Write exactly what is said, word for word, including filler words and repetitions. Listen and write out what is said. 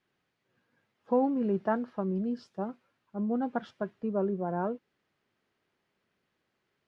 Fou militant feminista amb una perspectiva liberal.